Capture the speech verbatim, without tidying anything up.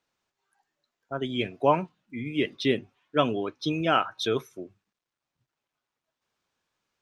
他的眼光与远见让我惊讶折服